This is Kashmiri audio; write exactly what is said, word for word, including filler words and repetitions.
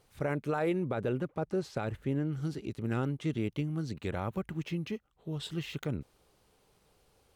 فرنٹ لائن بدلنہٕ پتہٕ صارفینن ہنٛز اطمینان چہِ ریٹنگہِ منٛز گراوٹ وٕچھن چھ حوصلہ شِکن۔